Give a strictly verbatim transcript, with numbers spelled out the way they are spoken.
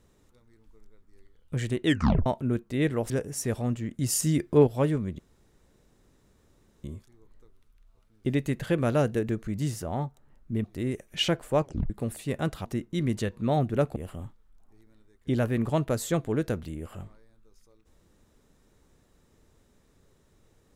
Je l'ai également noté lorsqu'il s'est rendu ici au Royaume-Uni. Il était très malade depuis dix ans, mais chaque fois qu'on lui confiait un travail, immédiatement de l'accomplir. Il avait une grande passion pour l'établir.